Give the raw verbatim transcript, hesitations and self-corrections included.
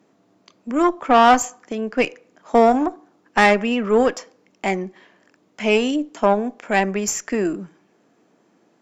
Blue Cross Thong Kheng Home, Irving Road, and Pei Tong Primary School.